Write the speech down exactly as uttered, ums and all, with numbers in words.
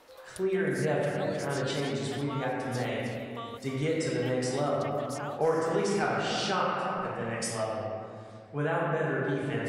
clear example of the kind of changes we have to make to get to the next level, or to at least have a shot at the next level. Without better defense,